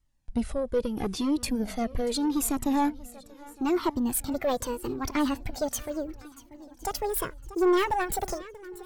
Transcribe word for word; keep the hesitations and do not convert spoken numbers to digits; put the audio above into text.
Before bidding adieu to the fair Persian, he said to her, "No happiness can be greater than what I have procured for you. Judge for yourself. You now belong to the king.